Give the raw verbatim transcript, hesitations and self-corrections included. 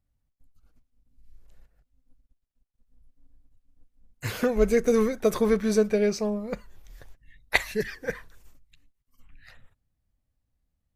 On va dire que t'as trouvé, t'as trouvé plus intéressant.